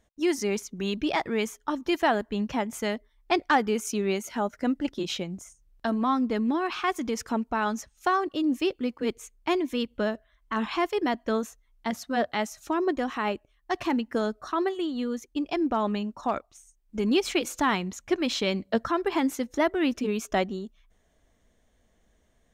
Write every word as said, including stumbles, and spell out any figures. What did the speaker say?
users may be at risk of developing cancer and other serious health complications. Among the more hazardous compounds found in vape liquids and vapor are heavy metals as well as formaldehyde, a chemical commonly used in embalming corpses. The New Straits Times commissioned a comprehensive laboratory study